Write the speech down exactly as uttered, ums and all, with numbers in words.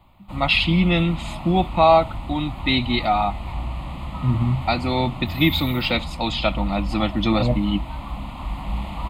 Maschinen, Fuhrpark und B G A. Mhm. Also Betriebs- und Geschäftsausstattung, also zum Beispiel sowas ja. wie